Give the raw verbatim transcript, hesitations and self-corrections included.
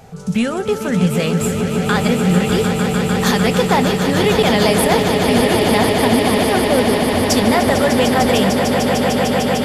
beautiful designs, ಆದರೆ beauty ಅದಕ್ಕೆ ತಾನೇ ಪ್ಯೂರಿಟಿ ಅನಲೈಸರ್ ಚಿನ್ನ ತಗೊಳ್ಬೇಕಾದ್ರೆ